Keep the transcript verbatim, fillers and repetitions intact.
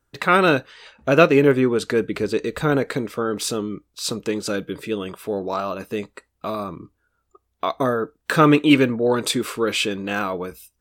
kind of, I thought the interview was good because it, it kind of confirmed some some things I'd been feeling for a while. And I think um, are coming even more into fruition now with